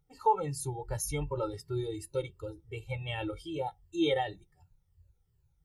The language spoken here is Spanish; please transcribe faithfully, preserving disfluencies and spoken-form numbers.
Es joven su vocación por los estudios históricos de genealogía y heráldica.